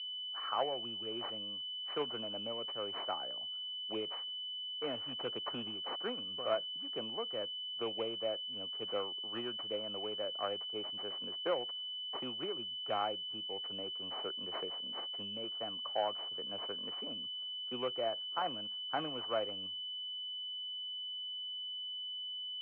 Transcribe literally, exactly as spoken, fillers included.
how are we raising children in a military style, which, you know, he took it to the extreme, but you can look at the way that, you know, kids are reared today and the way that our education system is built to really guide people to making certain decisions, to make them cogs to fit in a certain machine. If you look at Hyman, Hyman was writing